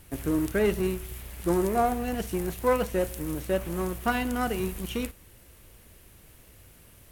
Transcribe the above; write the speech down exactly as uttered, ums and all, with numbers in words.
I'm feeling crazy, going along and I seen the squirrel a-stepping, a-stepping on the pine, not a eating sheep.